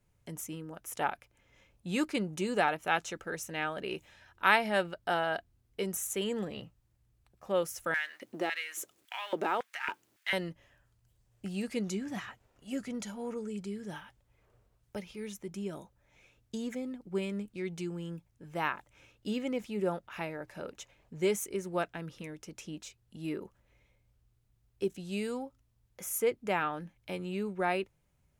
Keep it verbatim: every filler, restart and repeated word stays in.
and seeing what stuck. You can do that if that's your personality. I have a insanely close friend that is all about that. And you can do that. You can totally do that. But here's the deal. Even when you're doing that, even if you don't hire a coach, this is what I'm here to teach you. If you sit down and you write